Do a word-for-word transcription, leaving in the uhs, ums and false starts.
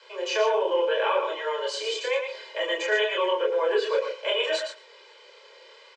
the cello a little bit out when you're on the C string, and then turning it a little bit more this way. And you just